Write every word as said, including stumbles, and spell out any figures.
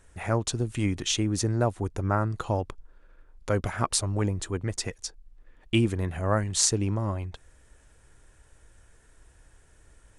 held to the view that she was in love with the man Cobb, though perhaps unwilling to admit it, even in her own silly mind.